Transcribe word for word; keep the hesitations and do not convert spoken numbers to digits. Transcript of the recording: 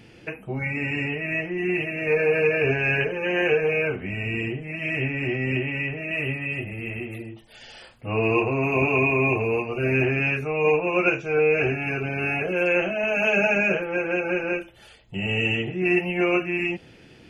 qui evit dum resurgeret in iudi